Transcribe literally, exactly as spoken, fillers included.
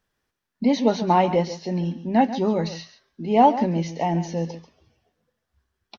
"This was my destiny, not yours," the alchemist answered.